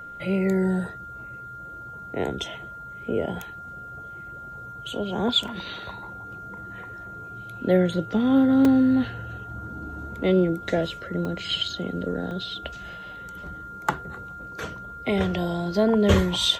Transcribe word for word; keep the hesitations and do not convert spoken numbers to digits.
here, and yeah, this is awesome. There's the bottom, and you guys pretty much seeing the rest. And uh, then there's